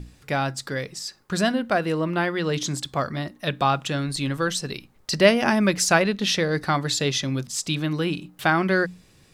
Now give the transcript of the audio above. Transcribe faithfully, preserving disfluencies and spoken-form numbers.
God's Grace, presented by the Alumni Relations Department at Bob Jones University. Today I am excited to share a conversation with Stephen Lee, founder